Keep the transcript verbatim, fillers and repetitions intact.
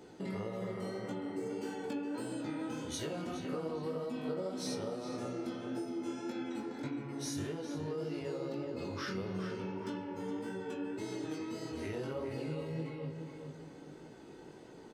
Зеркало краса, светлая душа, вера в ней.